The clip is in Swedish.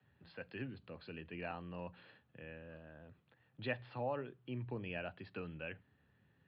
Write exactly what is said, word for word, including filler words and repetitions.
sett ut också lite grann. Och, eh, Jets har imponerat i stunder.